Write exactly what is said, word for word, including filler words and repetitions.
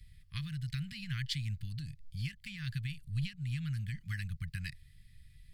அவரது தந்தையின் ஆட்சியின் போது இயற்கையாகவே உயர் நியமனங்கள் வழங்கப்பட்டன.